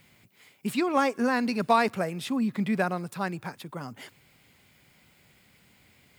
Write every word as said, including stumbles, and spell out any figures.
If you're like landing a biplane, sure, you can do that on a tiny patch of ground.